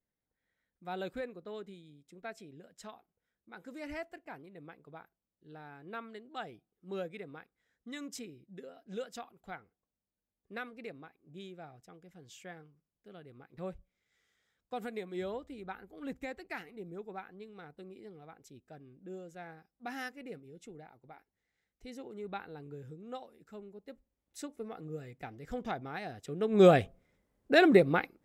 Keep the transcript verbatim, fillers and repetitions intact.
Và lời khuyên của tôi thì chúng ta chỉ lựa chọn, bạn cứ viết hết tất cả những điểm mạnh của bạn là năm đến bảy, mười cái điểm mạnh, nhưng chỉ lựa, lựa chọn khoảng năm cái điểm mạnh ghi vào trong cái phần strength, tức là điểm mạnh thôi. Còn phần điểm yếu thì bạn cũng liệt kê tất cả những điểm yếu của bạn, nhưng mà tôi nghĩ rằng là bạn chỉ cần đưa ra ba cái điểm yếu chủ đạo của bạn. Thí dụ như bạn là người hướng nội, không có tiếp xúc với mọi người, cảm thấy không thoải mái ở chỗ đông người. Đấy là một điểm mạnh.